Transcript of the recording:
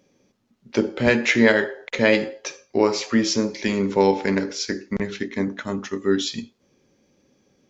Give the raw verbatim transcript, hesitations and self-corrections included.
The Patriarchate was recently involved in a significant controversy.